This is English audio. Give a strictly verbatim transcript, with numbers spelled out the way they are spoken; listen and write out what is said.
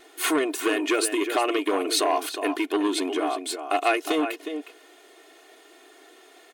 different than just the economy going soft and people losing jobs. I think